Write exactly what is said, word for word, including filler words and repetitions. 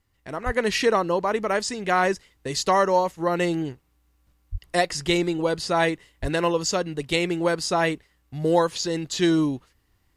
And I'm not going to shit on nobody, but I've seen guys, they start off running X gaming website, and then all of a sudden the gaming website morphs into